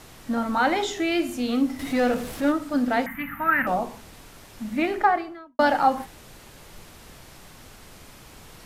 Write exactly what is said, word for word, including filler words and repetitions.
Normale Schuhe sind für fünfunddreißig Euro. Will Karina aber auf